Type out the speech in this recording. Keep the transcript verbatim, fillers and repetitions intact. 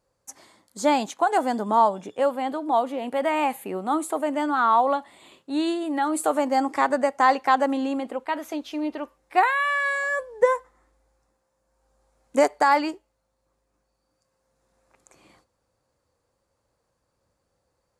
Gente, quando eu vendo molde, eu vendo o molde em P D F. Eu não estou vendendo a aula e não estou vendendo cada detalhe, cada milímetro, cada centímetro, cada detalhe.